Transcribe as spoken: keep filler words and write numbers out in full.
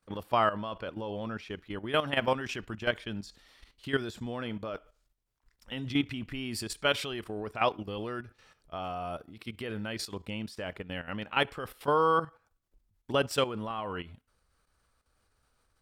able to fire them up at low ownership here. We don't have ownership projections here this morning, but in G P Ps, especially if we're without Lillard, uh, you could get a nice little game stack in there. I mean, I prefer Bledsoe and Lowry